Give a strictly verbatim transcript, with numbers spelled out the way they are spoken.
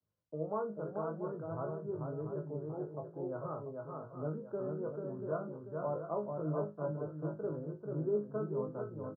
Oman सरकार ने भारतीय निवेशकों को अपने यहाँ नवीकरणीय ऊर्जा और अवसंरचना के क्षेत्र में निवेश का न्योता दिया।